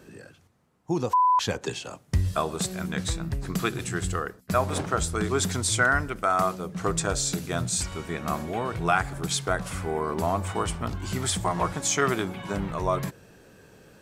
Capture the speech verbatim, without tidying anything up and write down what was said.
Yes. Who the f set this up? Elvis and Nixon. Completely true story. Elvis Presley was concerned about the protests against the Vietnam War, lack of respect for law enforcement. He was far more conservative than a lot of